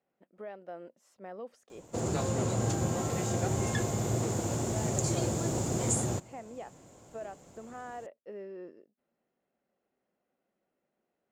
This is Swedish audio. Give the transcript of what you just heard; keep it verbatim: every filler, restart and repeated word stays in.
Brendan Smelowski. Tämja. För att de här... Uh,